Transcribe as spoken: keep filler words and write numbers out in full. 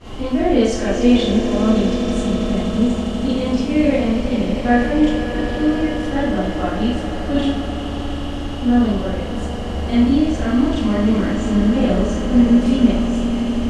In various crustaceans belonging to the same families, the anterior and inner are furnished with peculiar thread-like bodies, which are mulling organs, and these are much more numerous in the males than in the females.